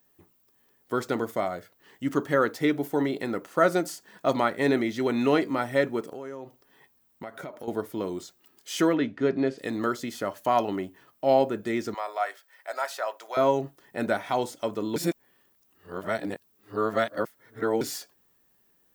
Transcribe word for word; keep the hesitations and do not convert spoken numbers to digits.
Verse number five, you prepare a table for me in the presence of my enemies. You anoint my head with oil. My cup overflows. Surely goodness and mercy shall follow me all the days of my life, and I shall dwell in the house of the Lord.